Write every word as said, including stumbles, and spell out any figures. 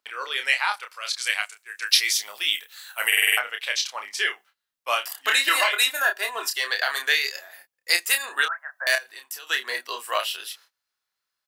early, and they have to press because they have to. They're, they're chasing a lead. I mean, kind of a catch twenty-two. But but even right. but even that Penguins game, I mean, they it didn't really get bad until they made those rushes.